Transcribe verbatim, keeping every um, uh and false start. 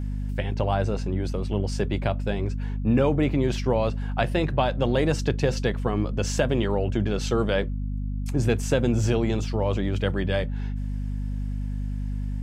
fantalize us and use those little sippy cup things. Nobody can use straws. I think by the latest statistic from the seven-year-old who did a survey is that seven zillion straws are used every day.